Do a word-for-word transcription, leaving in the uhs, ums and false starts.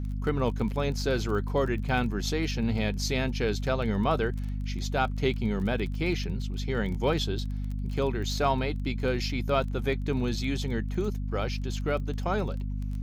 Criminal complaint says a recorded conversation had Sanchez telling her mother she stopped taking her medications, was hearing voices, and killed her cellmate because she thought the victim was using her toothbrush to scrub the toilet.